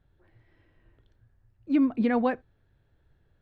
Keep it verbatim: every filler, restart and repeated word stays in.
You you know what?